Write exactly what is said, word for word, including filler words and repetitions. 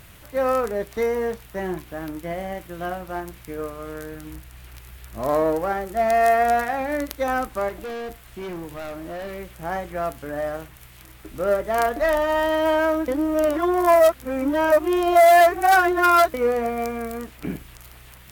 Through the distance I'm dead love, I'm sure. Oh, I never shall forget you on earth's hydro breath. But I'll down in the water, now we're going out here.